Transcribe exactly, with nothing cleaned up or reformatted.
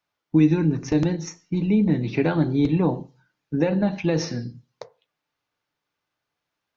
Wid ur nettamen s tilin n kra n Yillu, d arnaflasen.